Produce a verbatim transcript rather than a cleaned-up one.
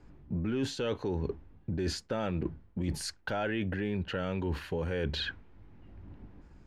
blue circle dey stand with carry green triangle for head.